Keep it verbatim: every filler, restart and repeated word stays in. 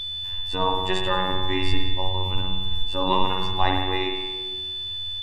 So just starting with basic aluminum. So aluminum is lightweight.